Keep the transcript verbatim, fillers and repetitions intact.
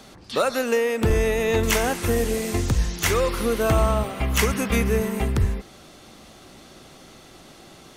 बदले में मैं तेरे जो खुदा खुद भी दे।